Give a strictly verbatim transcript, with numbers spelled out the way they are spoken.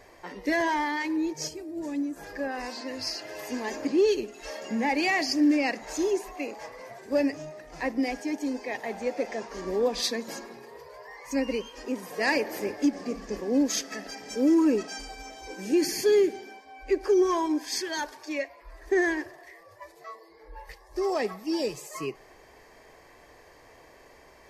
Да, ничего не скажешь. Смотри, наряженные артисты. Вон одна тетенька одета как лошадь. Смотри, и зайцы, и петрушка. Ой, весы, и клоун в шапке. Ха. Кто весит?